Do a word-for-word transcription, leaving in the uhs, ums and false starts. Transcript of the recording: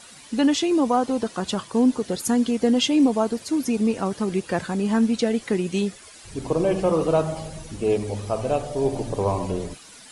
د نشي موادو د قاچاق کوونکو ترڅنګ د نشي موادو څو زیرمې او تولید کارخانې هم ویجاړې کړي دي. د کورنیو چارو وزارت د مخدره توکو پر وړاندې